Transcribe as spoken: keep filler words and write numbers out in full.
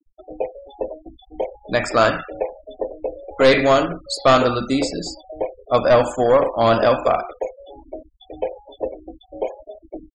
Next line. Grade one spondylolisthesis of L four on L five.